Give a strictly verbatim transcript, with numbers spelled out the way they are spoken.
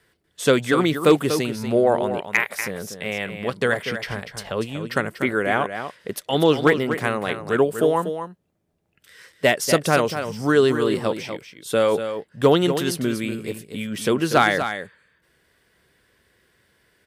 So you're going to be focusing more on the accents and what they're actually trying to tell you, trying to figure it out. It's almost written in kind of like riddle form. That subtitles really, really helps you. So going into this movie, if you so desire,